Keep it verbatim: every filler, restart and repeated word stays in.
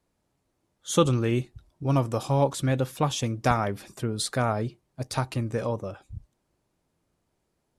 Suddenly, one of the hawks made a flashing dive through the sky, attacking the other.